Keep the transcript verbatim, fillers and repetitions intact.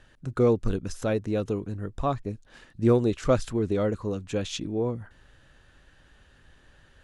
The girl put it beside the other in her pocket, the only trustworthy article of dress she wore.